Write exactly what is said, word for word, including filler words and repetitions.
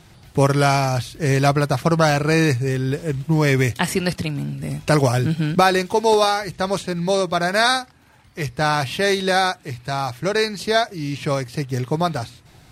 por las eh, la plataforma de redes del nueve. Haciendo streaming. De... Tal cual. Uh-huh. Valen, ¿cómo va? Estamos en modo Paraná. Está Sheila, está Florencia y yo, Ezequiel. ¿Cómo andás?